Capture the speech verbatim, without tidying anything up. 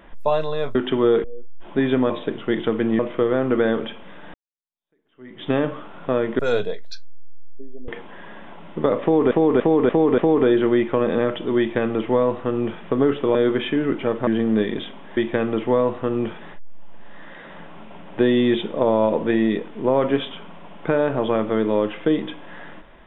Finally, I've go to work. These are my six weeks. I've been using for around about six weeks now. I go verdict. About four, day, four, day, four, day, four, day, four days a week on it and out at the weekend as well. And for most of the layover shoes, which I've had using these weekend as well. And these are the largest pair, as I have very large feet.